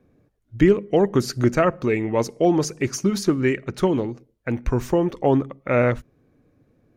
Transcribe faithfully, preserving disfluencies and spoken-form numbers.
Bill Orcutt's guitar playing was almost exclusively atonal and performed on a